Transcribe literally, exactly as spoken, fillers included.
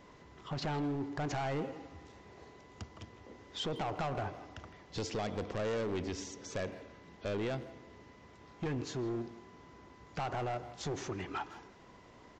好像刚才所祷告的 ，just like the prayer we just said earlier. 愿主大大的祝福你们。